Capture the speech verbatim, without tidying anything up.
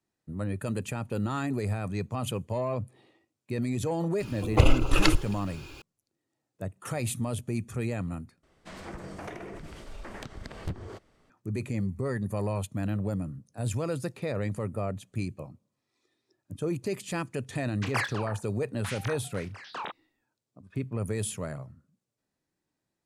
When we come to chapter nine, we have the Apostle Paul giving his own witness, his own testimony, that Christ must be preeminent. We became burdened for lost men and women, as well as the caring for God's people. And so he takes chapter ten and gives to us the witness of history of the people of Israel.